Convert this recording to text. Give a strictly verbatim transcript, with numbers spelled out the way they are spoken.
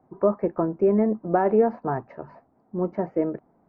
grupos que contienen varios machos, muchas hembras.